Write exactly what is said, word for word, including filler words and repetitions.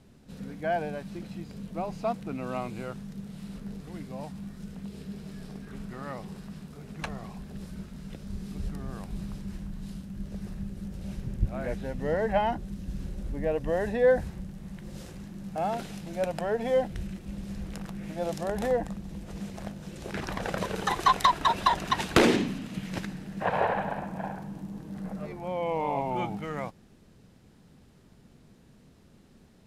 We got it. I think she smells something around here. Here we go. Good girl. Good girl. Good girl. Nice. We got that bird, huh? We got a bird here? Huh? We got a bird here? We got a bird here? Whoa. Oh, good girl.